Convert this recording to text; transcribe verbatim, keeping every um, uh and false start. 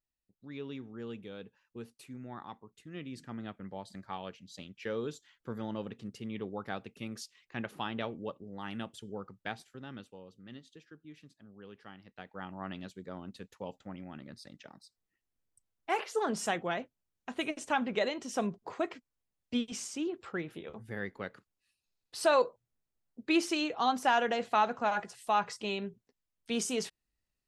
really, really good, with two more opportunities coming up in Boston College and Saint Joe's for Villanova to continue to work out the kinks, kind of find out what lineups work best for them, as well as minutes distributions, and really try and hit that ground running as we go into twelve twenty-one against Saint John's. Excellent segue. I think it's time to get into some quick B C preview. Very quick. So B C on Saturday, five o'clock. It's a Fox game. B C is